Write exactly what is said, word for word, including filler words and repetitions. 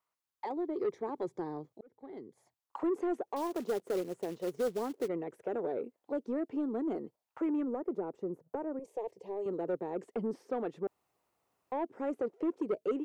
Elevate your travel style with Quince. Quince has all the jet-setting essentials you'll want for your next getaway, like European linen, premium luggage options, buttery soft Italian leather bags, and so much more. All priced at fifty to eighty